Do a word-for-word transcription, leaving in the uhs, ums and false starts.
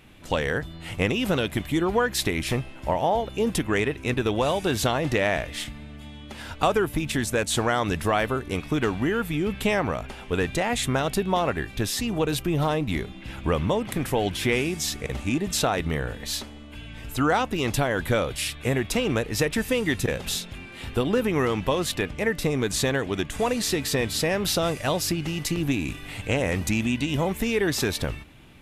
player, and even a computer workstation are all integrated into the well-designed dash. Other features that surround the driver include a rear-view camera with a dash-mounted monitor to see what is behind you, remote-controlled shades, and heated side mirrors. Throughout the entire coach, entertainment is at your fingertips. The living room boasts an entertainment center with a twenty-six inch Samsung L C D T V and D V D home theater system.